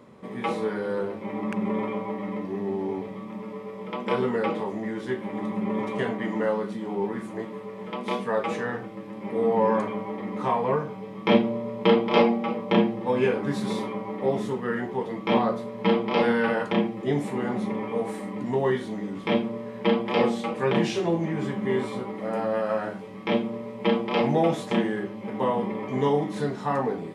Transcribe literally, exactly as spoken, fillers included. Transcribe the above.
is an element of music. It can be melody or rhythmic structure or color. Oh yeah, this is also a very important part, the influence of noise music. Because traditional music is uh, mostly about notes and harmony.